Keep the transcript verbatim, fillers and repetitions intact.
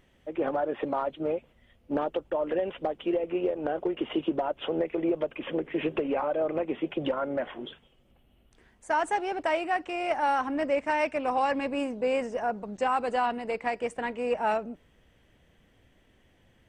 कि हमारे समाज में ना तो टॉलरेंस बाकी रह गई है, ना कोई किसी की बात सुनने के लिए बदकिस्मती से तैयार है और ना किसी की जान महफूज है। साथ साहब ये बताइएगा कि हमने देखा है कि लाहौर में भी बेजा बजा हमने देखा है कि इस तरह की आ,